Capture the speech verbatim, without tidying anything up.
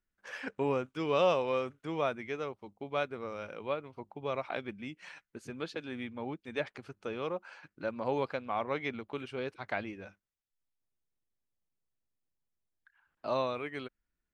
وودوه اه ودوه بعد كده وفكوه، بعد ما بعد ما فكوه بقى راح قابل ليه. بس المشهد اللي بيموتني ضحك في الطياره لما هو كان مع الراجل اللي كل شويه يضحك عليه ده. اه الراجل